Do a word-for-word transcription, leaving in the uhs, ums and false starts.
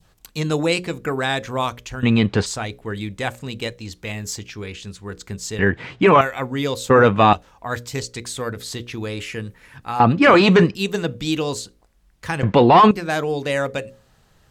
in the wake of garage rock turning into psych, where you definitely get these band situations where it's considered, you know, a, a real sort of uh, artistic sort of situation. Um, you know, even even the Beatles kind of belong to that old era, but